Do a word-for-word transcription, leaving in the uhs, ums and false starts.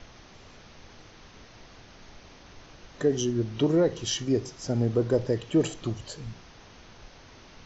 Как живет дурак и швед, самый богатый актер в Турции.